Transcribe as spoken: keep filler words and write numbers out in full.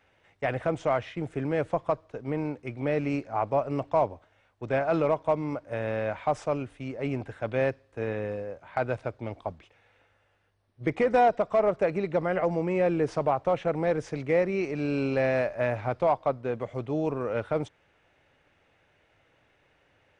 يعني خمسة وعشرين بالمئة فقط من إجمالي أعضاء النقابة، وده أقل رقم حصل في أي انتخابات حدثت من قبل. بكده تقرر تأجيل الجمعية العمومية ل سبعتاشر مارس الجاري اللي هتعقد بحضور خمسة